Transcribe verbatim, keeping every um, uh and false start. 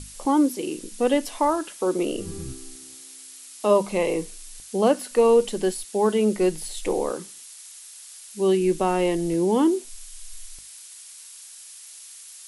clumsy, but it's hard for me. Okay, let's go to the sporting goods store. Will you buy a new one?